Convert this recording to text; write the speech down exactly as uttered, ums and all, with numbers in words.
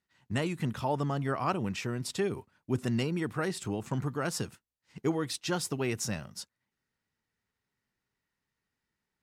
Now you can call them on your auto insurance too with the Name Your Price tool from Progressive. It works just the way it sounds.